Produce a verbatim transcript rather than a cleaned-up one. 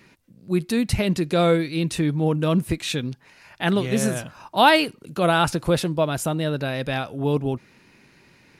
we do tend to go into more non-fiction. And look, yeah. this is... I got asked a question by my son the other day about World War Two.